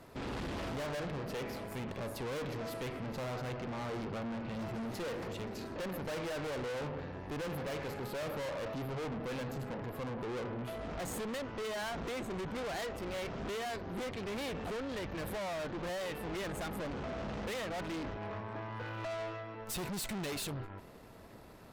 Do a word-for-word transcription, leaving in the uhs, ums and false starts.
Jeg valgte H T X, fordi det er et teoretisk aspekt, men så er der også rigtig meget i, hvordan man kan implementere et projekt. Den fabrik, jeg er ved at lave, det er den fabrik, der skal sørge for, at de forhåbentlig på et eller andet tidspunkt kan få nogle gode af hus. Og cement, det er det, som vi bygger alting af. Det er virkelig det helt grundlæggende for, at du kan have et fungerende samfund. Det kan jeg godt lide. Teknisk Gymnasium.